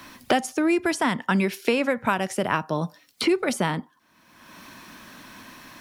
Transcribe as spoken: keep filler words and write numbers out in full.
That's three percent on your favorite products at Apple, two percent